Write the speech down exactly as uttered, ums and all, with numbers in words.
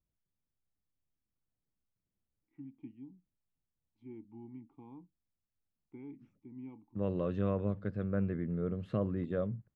Gültekin, C. Bumin Kağan, D. İstemiya bu. Vallahi cevabı hakikaten ben de bilmiyorum. Sallayacağım.